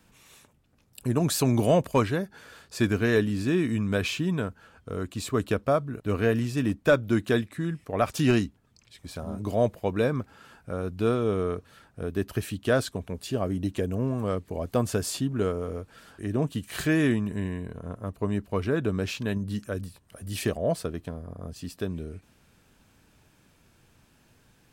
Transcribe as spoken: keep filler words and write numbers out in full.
Et donc son grand projet, c'est de réaliser une machine euh, qui soit capable de réaliser les tables de calcul pour l'artillerie. Parce que c'est un grand problème euh, de, euh, d'être efficace quand on tire avec des canons euh, pour atteindre sa cible. Euh. Et donc il crée une, une, un premier projet de machine à, di- à, di- à différence avec un, un système de...